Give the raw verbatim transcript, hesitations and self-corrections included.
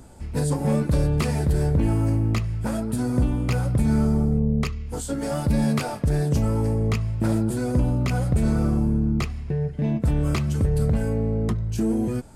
내 소원 듣게 되면 나도 나도 웃으며 대답해줘 나도 나도 너만 좋다면 좋아